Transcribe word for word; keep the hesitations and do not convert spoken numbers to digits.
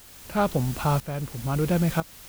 ถ้าผมพาแฟนผมมาด้วยได้ไหมครับ